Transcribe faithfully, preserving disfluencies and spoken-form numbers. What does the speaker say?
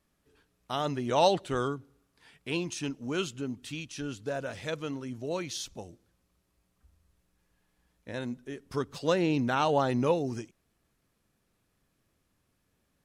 on the altar, ancient wisdom teaches that a heavenly voice spoke. And it proclaimed, now I know that